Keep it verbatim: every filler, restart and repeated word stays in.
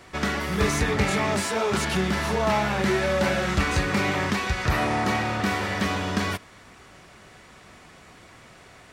Missing torsos keep quiet.